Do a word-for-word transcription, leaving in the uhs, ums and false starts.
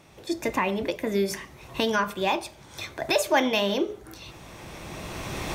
just a tiny bit because it was hanging off the edge. But this one name